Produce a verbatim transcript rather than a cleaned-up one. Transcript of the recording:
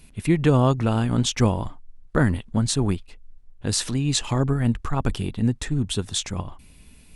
If your dog lie on straw, burn it once a week, as fleas harbor and propagate in the tubes of the straw.